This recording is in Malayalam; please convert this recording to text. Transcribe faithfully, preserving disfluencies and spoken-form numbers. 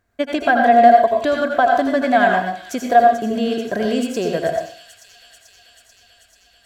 രണ്ടായിരത്തി പന്ത്രണ്ട് ഒക്ടോബർ പത്തൊൻപതിനാണ് ചിത്രം ഇന്ത്യയിൽ റിലീസ് ചെയ്തത്.